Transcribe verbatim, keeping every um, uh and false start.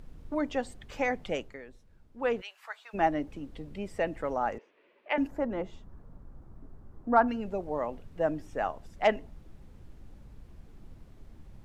We're just caretakers, waiting for humanity to decentralize and finish running the world themselves. And